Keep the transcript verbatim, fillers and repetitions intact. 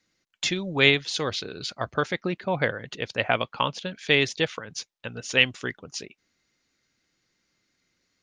Two wave sources are perfectly coherent if they have a constant phase difference and the same frequency.